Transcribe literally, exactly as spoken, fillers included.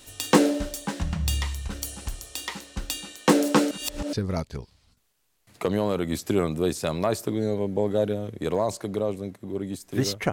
се вратил. Камионът е регистриран две хиляди и седемнадесета година в България. Ирландска гражданка го регистрира.